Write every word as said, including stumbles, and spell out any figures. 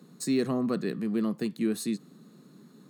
C at home, but I mean, we don't think U S C's